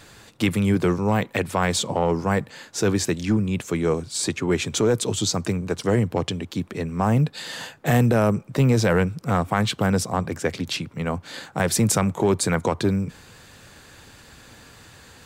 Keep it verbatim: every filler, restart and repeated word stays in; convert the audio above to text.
giving you the right advice or right service that you need for your situation. So that's also something that's very important to keep in mind. And um, thing is, Aaron, uh, financial planners aren't exactly cheap. You know, I've seen some quotes and I've gotten